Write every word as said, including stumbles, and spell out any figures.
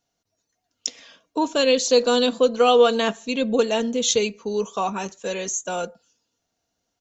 او فرشتگان خود را با نفیر بلند شیپور خواهد فرستاد.